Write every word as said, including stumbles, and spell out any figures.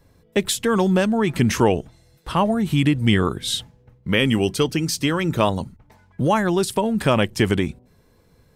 external memory control, power heated mirrors, manual tilting steering column, wireless phone connectivity,